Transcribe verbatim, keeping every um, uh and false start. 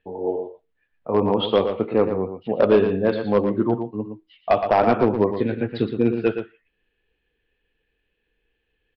وأول ما وصلوا أفريقيا مقابل الناس وهما بيجروا قطعناكم في بوركينا فاسو اتنين صفر.